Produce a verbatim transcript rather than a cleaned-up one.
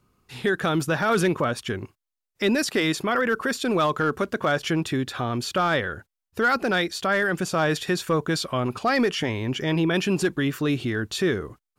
Here comes the housing question. In this case, moderator Kristen Welker put the question to Tom Steyer. Throughout the night, Steyer emphasized his focus on climate change, and he mentions it briefly here too.